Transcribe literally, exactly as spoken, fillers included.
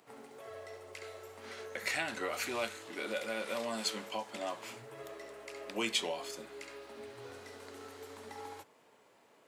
a kangaroo, I feel like that, that, that one has been popping up way too often.